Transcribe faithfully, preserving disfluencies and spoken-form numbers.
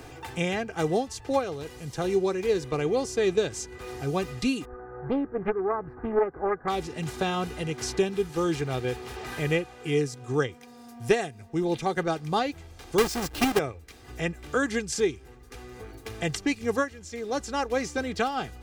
And I won't spoil it and tell you what it is, but I will say this. I went deep, deep into the Rob Spiewak archives and found an extended version of it, and it is great. Then we will talk about Mike versus Keto and urgency. And speaking of urgency, let's not waste any time.